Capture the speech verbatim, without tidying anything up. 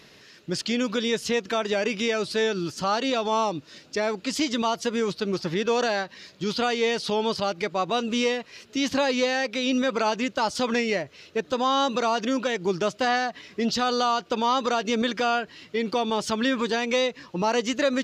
मिस्कीनों के लिए सेहत कार्ड जारी किया है, उससे सारी आवाम चाहे वो किसी जमात से भी उससे मुस्तफ़ीद हो रहा है। दूसरा ये सोम और सलात के पाबंद भी है। तीसरा ये है कि इनमें बरादरी तासब नहीं है, ये तमाम बरादरियों का एक गुलदस्ता है। इंशाअल्लाह तमाम बरादरियाँ मिलकर इनको हम असम्बली में पहुँचाएँगे। हमारे जितने भी